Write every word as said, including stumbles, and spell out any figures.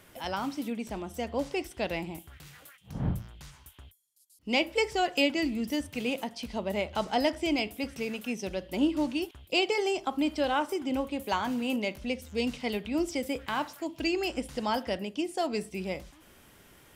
Alarm से जुड़ी समस्या को फिक्स कर रहे हैं। नेटफ्लिक्स और एयरटेल यूजर्स के लिए अच्छी खबर है, अब अलग से नेटफ्लिक्स लेने की जरूरत नहीं होगी। एयरटेल ने अपने चौरासी दिनों के प्लान में नेटफ्लिक्स, विंक, हेलो ट्यून्स जैसे ऐप्स को फ्री में इस्तेमाल करने की सर्विस दी है।